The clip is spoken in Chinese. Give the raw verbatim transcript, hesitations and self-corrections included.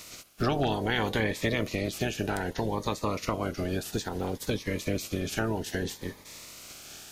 如果没有对习近平新时代中国特色社会主义思想的自学学习深入学习，